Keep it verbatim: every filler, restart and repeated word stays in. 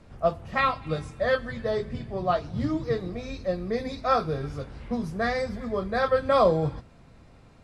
of countless everyday people like you and me and many others whose names we will never know